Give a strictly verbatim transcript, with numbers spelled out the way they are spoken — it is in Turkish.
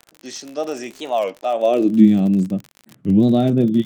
dışında da zeki varlıklar vardı dünyamızda. Buna dair de bir